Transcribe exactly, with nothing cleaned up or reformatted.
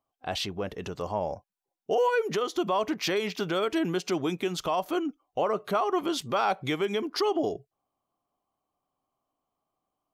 as she went into the hall. "I'm just about to change the dirt in Mister Winkin's coffin on account of his back giving him trouble."